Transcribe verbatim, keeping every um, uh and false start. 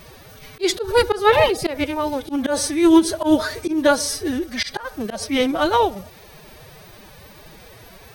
Ist doch nicht, was soll ich sagen, und dass wir uns auch in das gestatten, dass wir ihm erlauben.